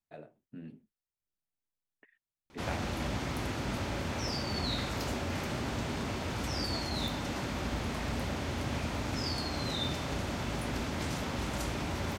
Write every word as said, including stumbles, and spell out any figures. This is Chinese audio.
来了，嗯，